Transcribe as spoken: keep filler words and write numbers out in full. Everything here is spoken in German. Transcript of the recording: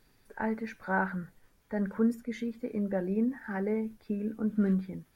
Alte Sprachen, dann Kunstgeschichte in Berlin, Halle, Kiel und München.